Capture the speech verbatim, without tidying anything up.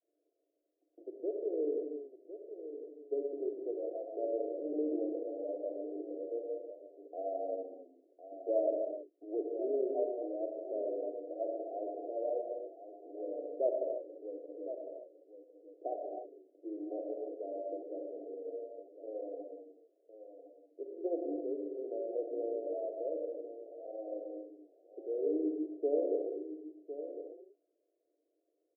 The trick is, the trick is basically to the left side. You need to look at the left side of the um, but what really helped me out to play, helped me out in my life, was self-help, was self-help, was talking to multiple guys, things like that. And this is going to be basically my personal uh, book. Um, today's story, story